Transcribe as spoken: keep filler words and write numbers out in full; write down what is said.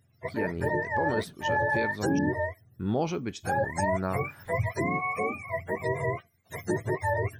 Kijem inny pomysł, że twierdzą, że może być temu winna